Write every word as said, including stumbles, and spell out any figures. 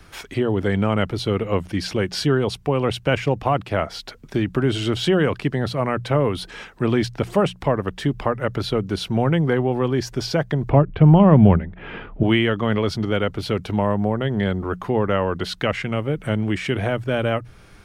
here with a non-episode of the Slate Serial Spoiler Special podcast. The producers of Serial, keeping us on our toes, released the first part of a two-part episode this morning. They will release the second part tomorrow morning. We are going to listen to that episode tomorrow morning and record our discussion of it, and we should have that out